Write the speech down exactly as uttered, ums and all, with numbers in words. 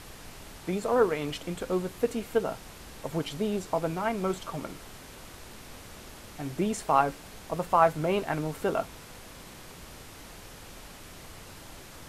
These are arranged into over thirty phyla, of which these are the nine most common, and these five are the five main animal phyla.